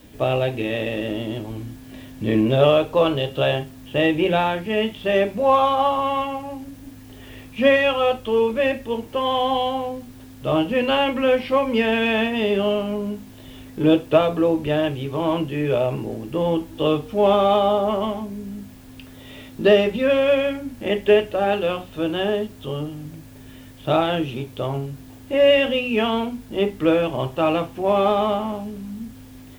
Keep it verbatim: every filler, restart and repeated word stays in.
Par la guerre, nul ne reconnaîtrait ces villages et ces bois. J'ai retrouvé pourtant dans une humble chaumière le tableau bien vivant du hameau d'autrefois. Des vieux étaient à leurs fenêtres, s'agitant et riant et pleurant à la fois.